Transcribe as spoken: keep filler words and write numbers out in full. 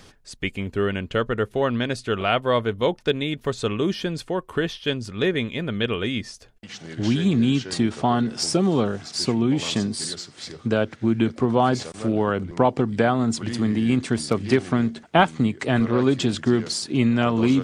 Speaking through an interpreter, Foreign Minister Lavrov evoked the need for solutions for Christians living in the Middle East. We need to find similar solutions that would provide for a proper balance between the interests of different ethnic and religious groups in uh, living